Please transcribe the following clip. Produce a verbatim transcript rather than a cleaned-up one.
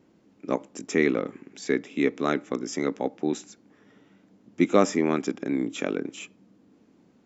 Doctor Taylor said he applied for the Singapore post because he wanted a new challenge.